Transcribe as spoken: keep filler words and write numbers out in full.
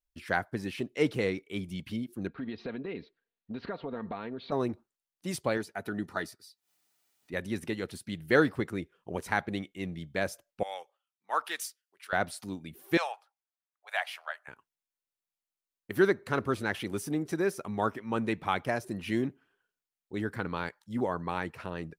draft position, aka A D P, from the previous seven days, and discuss whether I'm buying or selling these players at their new prices. The idea is to get you up to speed very quickly on what's happening in the best ball markets, which are absolutely filled with action right now. If you're the kind of person actually listening to this, a Market Monday podcast in June, well, you're kind of my, you are my kind